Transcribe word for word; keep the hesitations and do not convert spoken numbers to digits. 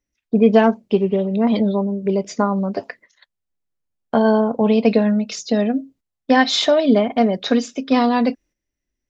Gideceğiz gibi görünüyor. Henüz onun biletini almadık. Ee, Orayı da görmek istiyorum. Ya şöyle, evet turistik yerlerde